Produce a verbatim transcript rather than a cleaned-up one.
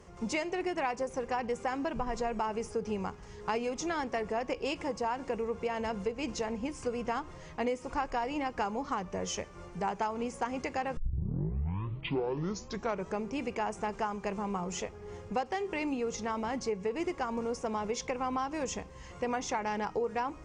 જે અંતર્ગત રાજ્ય સરકાર ડિસેમ્બર બે હજાર બાવીસ સુધીમાં આ યોજના અંતર્ગત એક હજાર કરોડ રૂપિયાના વિવિધ જનહિત સુવિધા અને સુખાકારીના કામો હાથ ધરશે। દાતાઓની સાહીઠ ટકા ચાલીસ ટકા રકમથી વિકાસના કામ કરવામાં આવશે। વતન પ્રેમ યોજનામાં જે વિવિધ કામોનો સમાવેશ કરવામાં આવ્યો છે તેમાં શાળાના ઓરડા,